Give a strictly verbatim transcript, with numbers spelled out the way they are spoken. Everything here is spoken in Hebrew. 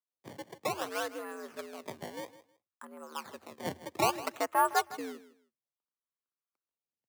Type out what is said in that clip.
אני ממש בקטע הזה.